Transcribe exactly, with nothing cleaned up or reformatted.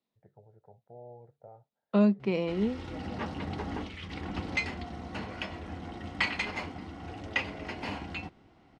de cómo se comporta. Okey. Y como como